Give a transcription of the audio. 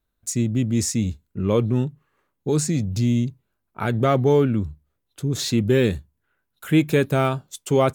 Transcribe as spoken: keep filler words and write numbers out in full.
ti B B C lọ́dún, ó sì di agbábọ́ọ̀lù tó ṣe bẹ́ẹ̀. Cricketer Stuart